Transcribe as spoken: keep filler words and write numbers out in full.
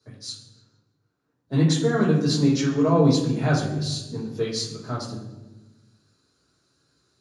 An experiment of this nature would always be hazardous in the face of a constant